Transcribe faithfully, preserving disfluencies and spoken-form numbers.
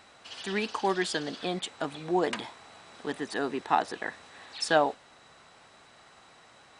three quarters of an inch of wood with its ovipositor. So